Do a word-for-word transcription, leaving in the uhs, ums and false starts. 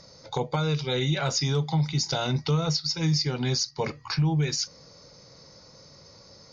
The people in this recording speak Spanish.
La Copa del Rey ha sido conquistada en todas sus ediciones por clubes.